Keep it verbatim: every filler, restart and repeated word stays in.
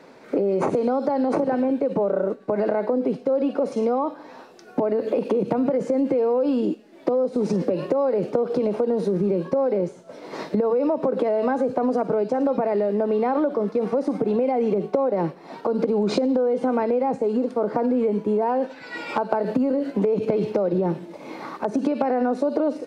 Eh, se nota no solamente por, por el raconto histórico, sino por eh, que están presentes hoy todos sus inspectores, todos quienes fueron sus directores. Lo vemos porque además estamos aprovechando para nominarlo con quien fue su primera directora, contribuyendo de esa manera a seguir forjando identidad a partir de esta historia. Así que para nosotros